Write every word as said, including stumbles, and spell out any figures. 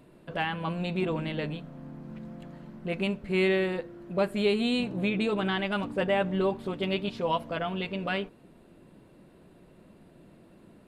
बताया, मम्मी भी रोने लगी। लेकिन फिर बस यही वीडियो बनाने का मकसद है। अब लोग सोचेंगे कि शो ऑफ कर रहा हूँ, लेकिन भाई